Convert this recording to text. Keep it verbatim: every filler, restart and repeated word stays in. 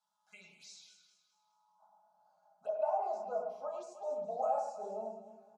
peace. That, that is the priestly blessing